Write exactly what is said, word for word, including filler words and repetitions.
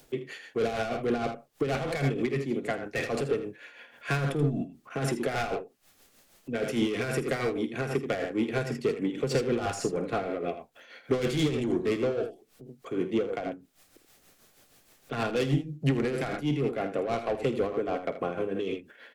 เวลาเวลาเวลาเท่ากันหนึ่งวินาทีเหมือนกันแต่เขาจะเป็นห้าทุ่มห้าสิบเก้านาทีห้าสิบเก้าวิห้าสิบแปดวิห้าสิบเจ็ดวิเขาใช้เวลาสวนทางกับเราโดยที่ยังอยู่ในโลกผืนเดียวกันอ่าและอยู่ในสถานที่เดียวกันแต่ว่าเขาแค่ย้อนเวลากลับมาเท่านั้นเอง